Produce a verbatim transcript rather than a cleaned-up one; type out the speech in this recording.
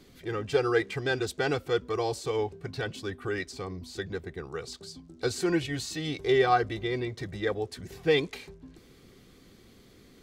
you know, generate tremendous benefit, but also potentially create some significant risks. As soon as you see A I beginning to be able to think,